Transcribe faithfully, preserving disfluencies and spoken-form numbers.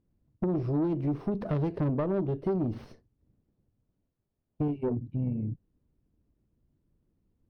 ou jouer du foot avec un ballon de tennis. Et, et